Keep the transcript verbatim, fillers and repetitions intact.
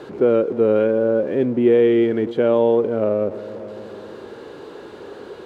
The, the N B A, N H L, uh,